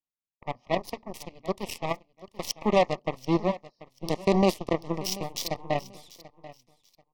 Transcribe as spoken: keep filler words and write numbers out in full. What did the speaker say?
La França aconseguirà tot això és pura de perduda de fer més revolucions segments.